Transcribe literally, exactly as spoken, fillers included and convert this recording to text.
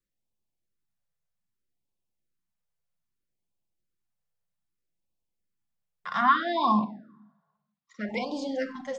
Ah, sabendo de onde aconteceu.